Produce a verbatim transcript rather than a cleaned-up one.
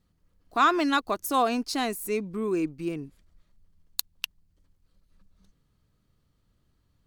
Kwame na kɔtɔɔ nkyɛnsee Bruu ebien.